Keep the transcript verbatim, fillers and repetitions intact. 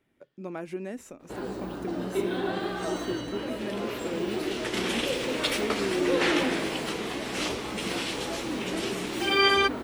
Dans ma jeunesse, c'est-à-dire quand j'étais au lycée, j'ai fait beaucoup de manifs euh, non soutenus.